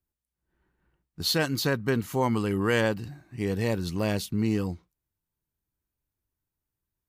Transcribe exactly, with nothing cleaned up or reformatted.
The sentence had been formally read. He had had his last meal.